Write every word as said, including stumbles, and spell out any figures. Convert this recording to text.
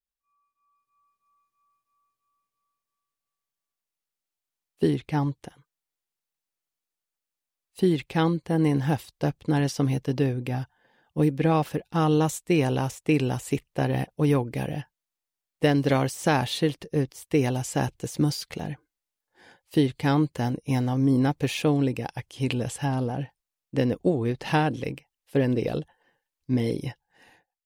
Fyrkanten. Fyrkanten är en höftöppnare som heter duga och är bra för alla stela stillasittare och joggare. Den drar särskilt ut stela sätesmuskler. Fyrkanten är en av mina personliga akilleshälar. Den är outhärdlig för en del, mig.